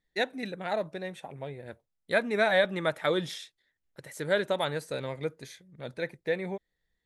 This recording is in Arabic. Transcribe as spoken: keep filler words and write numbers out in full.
يا ابني اللي معاه ربنا يمشي على الميه يا ابني. يا ابني بقى يا ابني ما تحاولش. هتحسبها لي طبعا يا اسطى، انا ما غلطتش، انا قلت لك التاني هو